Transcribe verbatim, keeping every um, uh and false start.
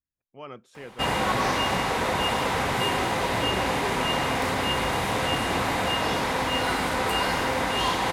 Bueno, sigue.